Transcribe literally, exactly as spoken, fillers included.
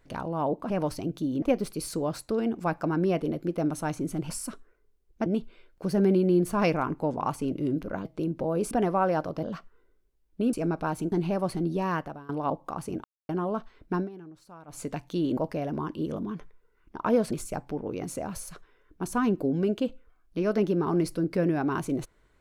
lauka hevosen kiinni. Tietysti suostuin, vaikka mä mietin, että miten mä saisin sen hessa. Niin, kun se meni niin sairaan kovaa siinä ympyrättiin pois. Ne valjat otella. Niin, ja mä pääsin sen hevosen jäätävään laukkaa siinä areenalla. Mä en meinannut saada sitä kiinni kokeilemaan ilman. Mä ajoin siellä purujen seassa. Mä sain kumminkin, ja jotenkin mä onnistuin könyämään sinne.